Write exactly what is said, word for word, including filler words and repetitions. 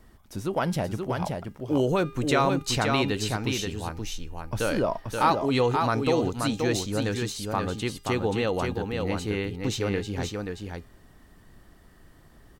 只是玩起来就不好，玩起来就不好。我会比较强烈的强烈的就是不喜欢。对，是哦，啊，我有蛮多我自己觉得喜欢的游戏，反而结结果没有玩的，比那些不喜欢的游戏还喜欢的游戏还。